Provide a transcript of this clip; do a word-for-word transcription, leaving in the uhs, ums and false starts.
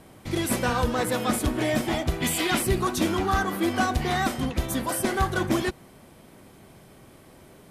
Cristal, mas é fácil prever. E se assim continuar o fim tá perto, se você não tranquilizar